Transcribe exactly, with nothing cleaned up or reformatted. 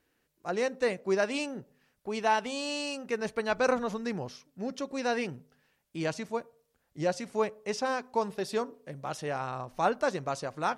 Valiente, cuidadín, cuidadín, que en Despeñaperros nos hundimos. Mucho cuidadín. Y así fue. Y así fue. Esa concesión, en base a faltas y en base a flag,